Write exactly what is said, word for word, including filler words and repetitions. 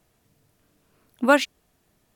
વર્ષ